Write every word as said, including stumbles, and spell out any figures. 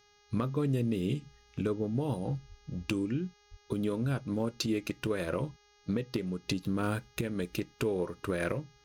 ma gonye ni lobo mo, dul onyo ngat mo tye ki twero me timo tic ma keme ki turo twero